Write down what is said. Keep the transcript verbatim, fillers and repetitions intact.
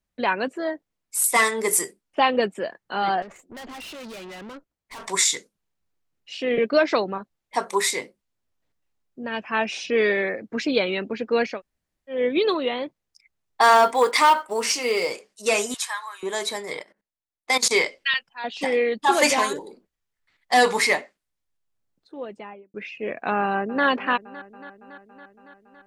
两个字？三个字。三个字。呃，那他是演员吗？他不是。是歌手吗？他不是。那他是不是演员？不是歌手，是运动员？呃，不，他不是演艺圈或娱乐圈的人，但是那他是作家？他非常有名。呃，不是。作家也不是。呃，那他那那那那那那。